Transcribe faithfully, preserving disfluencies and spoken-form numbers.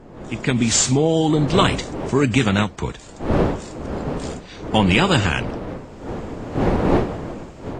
It can be small and light for a given output. On the other hand,